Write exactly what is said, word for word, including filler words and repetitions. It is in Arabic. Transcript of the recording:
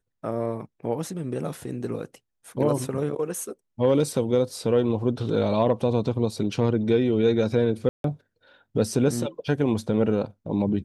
اه، هو اوسيمين بيلعب فين دلوقتي؟ في هو جلاتا هو لسه؟ هو لسه في جالة السراي، المفروض الإعارة بتاعته هتخلص الشهر الجاي ويرجع تاني الفرقة. بس لسه مم. المشاكل مستمرة، هما